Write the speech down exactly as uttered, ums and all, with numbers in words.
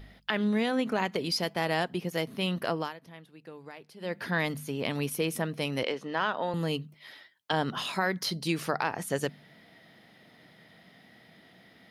I'm really glad that you set that up, because I think a lot of times we go right to their currency and we say something that is not only um, hard to do for us as a